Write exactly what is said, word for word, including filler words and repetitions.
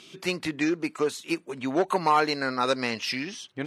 thing to do because it, when you walk a mile in another man's shoes, you're